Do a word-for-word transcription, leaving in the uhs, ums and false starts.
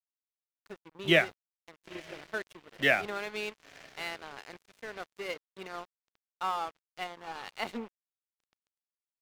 because you need yeah. it, and somebody's going to hurt you with it. Yeah. You know what I mean? And uh, and sure enough did, you know? Um, and, uh, and